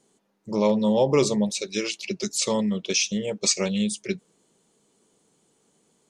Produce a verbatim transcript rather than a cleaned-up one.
Главным образом он содержит редакционные уточнения по сравнению с предыдущим текстом.